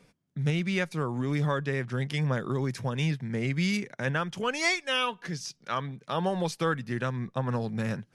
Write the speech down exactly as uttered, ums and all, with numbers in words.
maybe after a really hard day of drinking, my early twenties, maybe. And I'm twenty-eight now because I'm I'm almost thirty, dude. I'm I'm an old man.